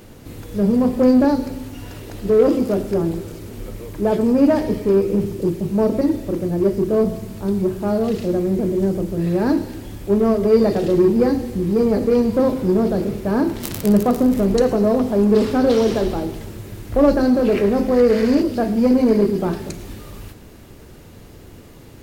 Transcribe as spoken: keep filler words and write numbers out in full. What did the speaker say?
Nos dimos cuenta de dos situaciones. La primera es que es el postmortem, porque en realidad si todos han viajado y seguramente han tenido la oportunidad, uno ve la cartelería y viene atento y nota que está en los pasos de frontera cuando vamos a ingresar de vuelta al país. Por lo tanto, lo que no puede venir, viene en el equipaje.